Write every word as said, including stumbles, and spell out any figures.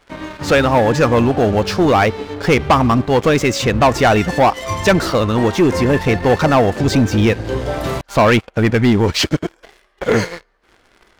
所以的话，我就想说，如果我出来可以帮忙多赚一些钱到家里的话，这样可能我就有机会可以多看到我父亲几眼。Sorry， baby baby， 我是。